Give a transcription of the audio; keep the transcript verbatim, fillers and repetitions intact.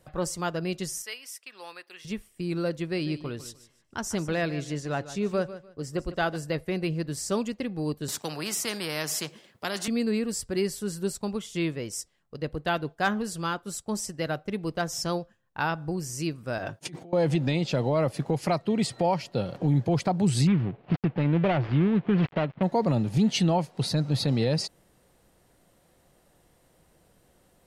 aproximadamente seis quilômetros de fila de veículos. Na Assembleia Legislativa, os deputados defendem redução de tributos, como I C M S, para diminuir os preços dos combustíveis. O deputado Carlos Matos considera a tributação abusiva. Ficou evidente agora, ficou fratura exposta o imposto abusivo que se tem no Brasil e que os estados estão cobrando. vinte e nove por cento no I C M S.